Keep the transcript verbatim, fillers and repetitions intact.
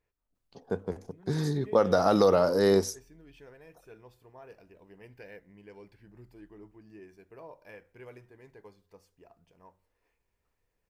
Perché Guarda, allora, essendo, eh, s- essendo vicino a Venezia, il nostro mare, al di là- ovviamente è mille volte più brutto di quello pugliese, però è prevalentemente quasi tutta spiaggia, no?